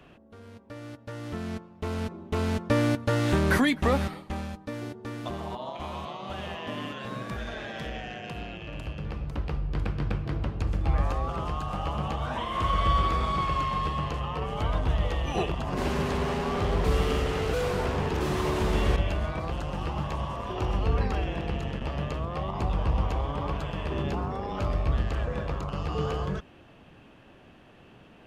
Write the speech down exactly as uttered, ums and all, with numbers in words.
Creeper.